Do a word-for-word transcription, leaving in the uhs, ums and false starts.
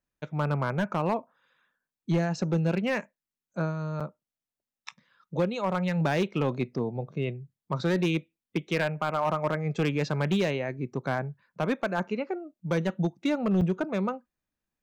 kemana-mana kalau ya sebenarnya uh, gue nih orang yang baik loh gitu, mungkin maksudnya di pikiran para orang-orang yang curiga sama dia ya gitu kan. Tapi pada akhirnya kan banyak bukti yang menunjukkan memang